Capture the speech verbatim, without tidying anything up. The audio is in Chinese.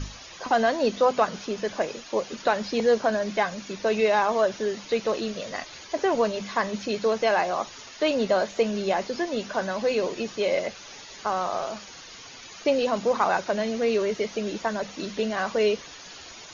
可能你做短期是可以，我短期是可能讲几个月啊，或者是最多一年啊。但是如果你长期做下来哦，对你的心理啊，就是你可能会有一些呃心理很不好啊，可能你会有一些心理上的疾病啊，会